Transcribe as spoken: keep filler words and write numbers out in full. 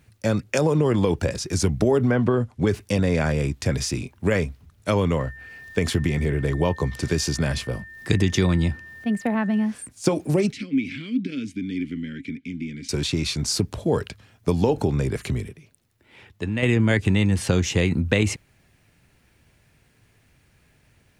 And Eleanor Lopez is a board member with N A I A Tennessee. Ray, Eleanor, thanks for being here today. Welcome to This is Nashville. Good to join you. Thanks for having us. So, Ray, tell me, how does the Native American Indian Association support the local Native community? The Native American Indian Association basically